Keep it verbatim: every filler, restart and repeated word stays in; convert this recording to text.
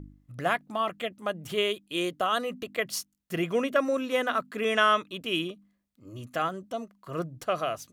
ब्ल्याक्मार्केट् मध्ये एतानि टिकेट्स् त्रिगुणितमूल्येन अक्रीणाम् इति नितान्तं क्रुद्धः अस्मि।